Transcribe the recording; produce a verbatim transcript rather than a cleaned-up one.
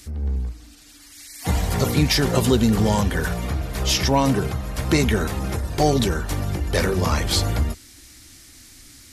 A future of living longer, stronger, bigger, bolder, better lives.